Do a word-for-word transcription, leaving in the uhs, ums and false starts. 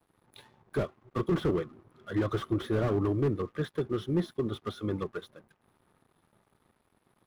Que, per consegüent, allò que es considerava un augment del préstec no és més que un desplaçament del préstec.